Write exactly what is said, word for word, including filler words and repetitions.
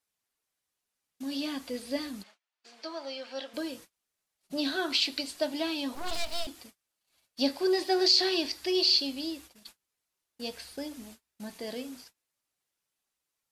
Моя ти земля, з долею верби, снігам, що підставляє голі віти, яку не залишає в тиші вітер, як символ материнський.